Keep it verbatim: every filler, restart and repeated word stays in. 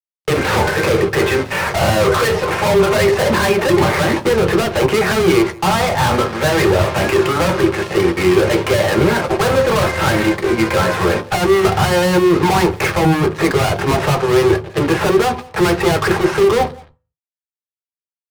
Intoxicated pigeon. Uh, Chris from the base end. How you doing, my friend? Yeah, not too bad, thank you. How are you? I am very well, thank you. It's lovely to see you again. When was the last time you, you guys were in? Um, um, Mike from Cigarette and my father were in in December, promoting our Christmas single.